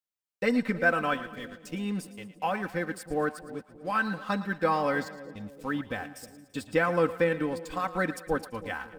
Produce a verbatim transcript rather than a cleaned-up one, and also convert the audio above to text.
Then you can bet on all your favorite teams in all your favorite sports with one hundred dollars in free bets. Just download FanDuel's top-rated sportsbook app.